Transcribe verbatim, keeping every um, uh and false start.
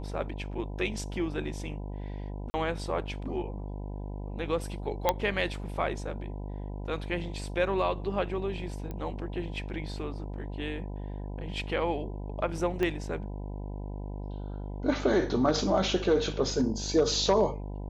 sabe? Tipo, tem skills ali, sim. Não é só, tipo, um negócio que qualquer médico faz, sabe? Tanto que a gente espera o laudo do radiologista, não porque a gente é preguiçoso, porque a gente quer o, a visão dele, sabe? Perfeito, mas você não acha que é, tipo assim, se é só